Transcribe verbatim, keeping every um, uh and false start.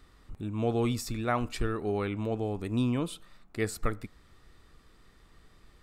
el modo Easy Launcher o el modo de niños, que es prácticamente